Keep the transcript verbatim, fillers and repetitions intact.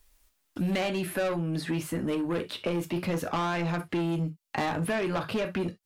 many films recently, which is because I have been uh, very lucky. I've been